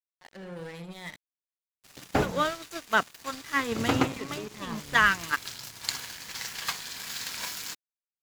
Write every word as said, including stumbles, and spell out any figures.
เออไอเนี่ยหรือว่ารู้สึกแบบคนไทยไม่ไม่จริงจังอ่ะ